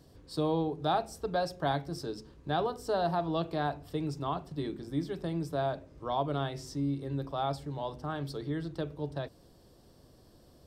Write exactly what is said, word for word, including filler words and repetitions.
So that's the best practices. Now let's uh, have a look at things not to do, because these are things that Rob and I see in the classroom all the time. So here's a typical tech.